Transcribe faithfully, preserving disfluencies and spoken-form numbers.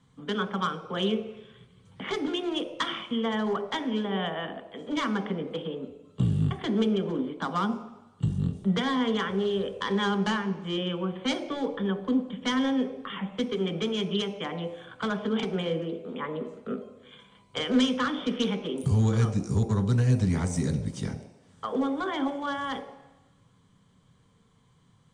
ربنا طبعا كويس، خد مني احلى واغلى نعمه كان ادهاني، اخد مني جوزي طبعا. ده يعني انا بعد وفاته انا كنت فعلا حسيت ان الدنيا ديت يعني خلاص الواحد ما يعني ما يتعش فيها تاني. هو قادر، هو ربنا قادر يعزي قلبك يعني. والله هو